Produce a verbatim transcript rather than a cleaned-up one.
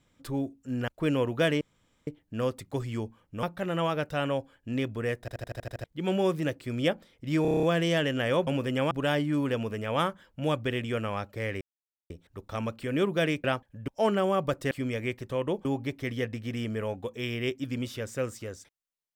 tu na kwina rugari no ti kuhiu no kana na wagatano ni bureta Jumamothi na Kiumia riũa rĩare nayo muthenya wa mbura yure muthenya wa mwambĩrĩrio na wa kerĩ ndukamakio ni rugari ona wambate Kiumia gĩkĩ tondu ndũngĩkĩria digrii mĩrongo ĩrĩ ithimi cia Celsius